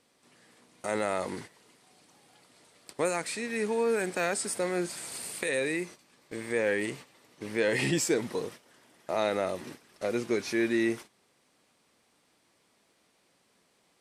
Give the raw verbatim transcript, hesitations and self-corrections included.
And um, well, actually, the whole entire system is fairly, very, very simple. And um, I just go through the